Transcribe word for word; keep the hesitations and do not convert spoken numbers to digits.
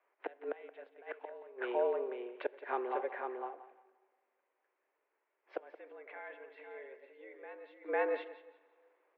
that may just be calling me, calling me to become love. To become love. So my simple encouragement to you is you manage, you manage